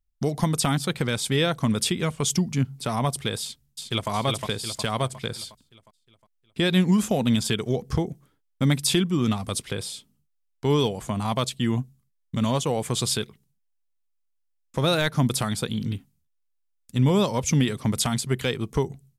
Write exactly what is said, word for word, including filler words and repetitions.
hvor kompetencer kan være svære at konvertere fra studie til arbejdsplads, eller fra arbejdsplads til arbejdsplads. Her er det en udfordring at sætte ord på, hvad man kan tilbyde en arbejdsplads, både over for en arbejdsgiver, men også over for sig selv. For hvad er kompetencer egentlig? En måde at opsummere kompetencebegrebet på,